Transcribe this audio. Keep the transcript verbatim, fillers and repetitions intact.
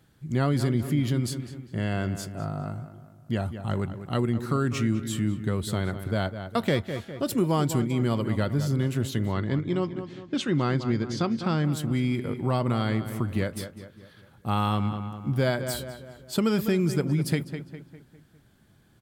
Now he's in Ephesians, and uh, yeah, I would I would encourage you to go sign up for that. Okay, let's move on to an email that we got. This is an interesting one, and you know, this reminds me that sometimes we, uh, Rob and I, forget um, that some of the things that we take